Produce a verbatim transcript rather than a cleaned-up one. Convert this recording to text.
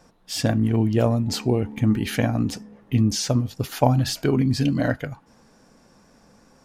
Samuel Yellin's work can be found in some of the finest buildings in America.